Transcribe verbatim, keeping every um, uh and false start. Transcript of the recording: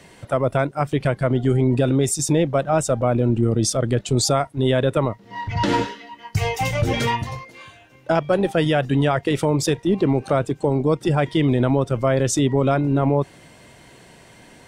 Taphataan Afrikaa kamiyyuu hin galmeessisne badhaasa Ballon d'Oris argachuunsaa ni yaadatama. Dhaabbanni fayyaa addunyaa akka ifoomsetti Dimokiraatik Koongootti hakiimni namoota vaayirasii Iboolaan namoota